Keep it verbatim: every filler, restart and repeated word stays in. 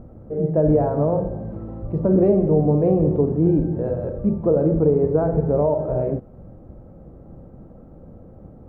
italiano che sta vivendo un momento di eh, piccola ripresa che però eh,